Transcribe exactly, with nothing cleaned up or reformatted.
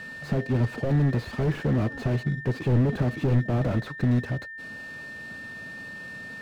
zeigt ihre Freundin das Freischwimmerabzeichen, das ihre Mutter auf ihren Badeanzug genäht hat.